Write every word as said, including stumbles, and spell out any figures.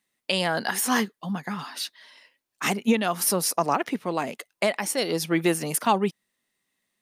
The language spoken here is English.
And I was like, "Oh my gosh." I d you know, so s a lot of people are like and I said it's revisiting, it's called re